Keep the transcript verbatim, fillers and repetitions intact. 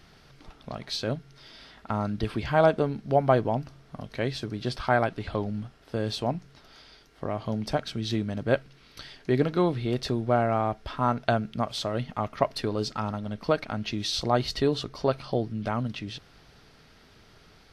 like so. And if we highlight them one by one, okay, so we just highlight the home first one for our home text. We zoom in a bit. We're going to go over here to where our pan, um, not sorry, our crop tool is, and I'm going to click and choose slice tool. So click, holding down, and choose.